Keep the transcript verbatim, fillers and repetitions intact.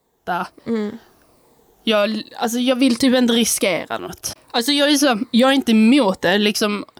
Mm. Jag, alltså jag vill typ inte riskera något. Alltså jag är, så, jag är inte emot det. Liksom,